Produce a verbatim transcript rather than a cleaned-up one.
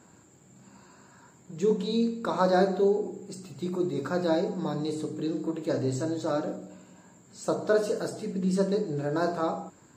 जो कि कहा जाए तो स्थिति को देखा जाए माननीय सुप्रीम कोर्ट के आदेशानुसार सत्तर से अस्सी प्रतिशत निर्णय था